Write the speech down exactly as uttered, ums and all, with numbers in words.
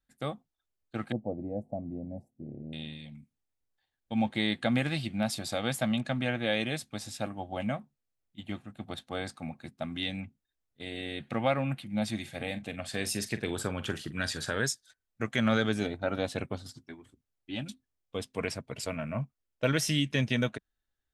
Esto, creo que podrías también, este, como que cambiar de gimnasio, ¿sabes? También cambiar de aires, pues es algo bueno. Y yo creo que pues puedes como que también eh, probar un gimnasio diferente. No sé si es que te gusta mucho el gimnasio, ¿sabes? Creo que no debes de dejar de hacer cosas que te gustan bien, pues por esa persona, ¿no? Tal vez sí te entiendo